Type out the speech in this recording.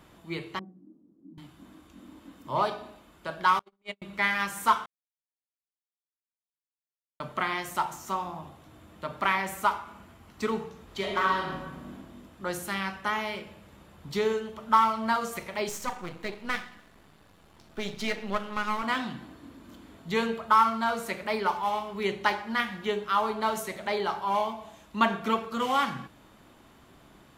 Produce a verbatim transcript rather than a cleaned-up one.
Việt Nam ôi tật đau miền ca sọ tập prai sọ so tập prai sọ chụp chế đàn đôi xa tay dương đo nâu sẽ cái đây sốc về tịch nè vì triệt muôn màu năng dương đo nâu sẽ cái đây là o vì tịch nè dương ôi nâu sẽ cái đây là o mình cục luôn